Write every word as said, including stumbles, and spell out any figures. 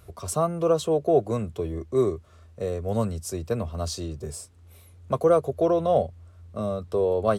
カサンドラ症候群という、えー、ものについての話です。まあ、これは心のうんと、まあ、